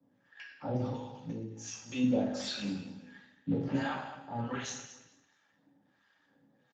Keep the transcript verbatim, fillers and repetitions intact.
I hope it's be back soon. But now I rest.